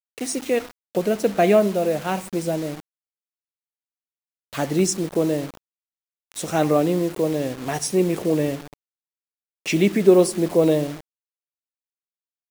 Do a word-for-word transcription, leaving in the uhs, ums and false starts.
کسی که قدرت بیان داره، حرف میزنه، تدریس میکنه، سخنرانی میکنه، متنی میخونه، کلیپی درست میکنه،